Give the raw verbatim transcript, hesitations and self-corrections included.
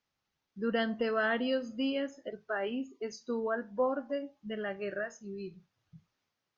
Durante varios días el país estuvo al borde de la guerra civil.